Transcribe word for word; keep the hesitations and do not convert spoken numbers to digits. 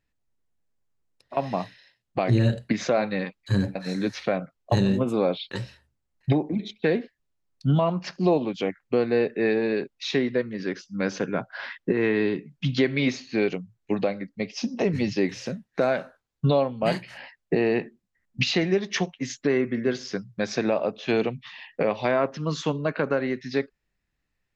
Ama bak, Ya, bir saniye, bir hı, saniye lütfen, amamız evet. var. Bu üç şey mantıklı olacak. Böyle e, şey demeyeceksin mesela. E, Bir gemi istiyorum buradan gitmek için demeyeceksin. Daha normal. E, Bir şeyleri çok isteyebilirsin. Mesela atıyorum, e, hayatımın sonuna kadar yetecek